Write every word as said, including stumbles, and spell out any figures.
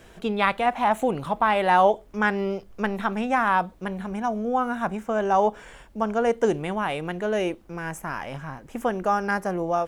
กินยาแก้แพ้ฝุ่นเข้าไปแล้วมันมันทำให้ยามันทำให้เราง่วงอะค่ะพี่เฟิร์นแล้วบอลก็เลยตื่นไม่ไหวมันก็เลยมาสายค่ะพี่เฟิร์นก็น่าจะรู้ว่า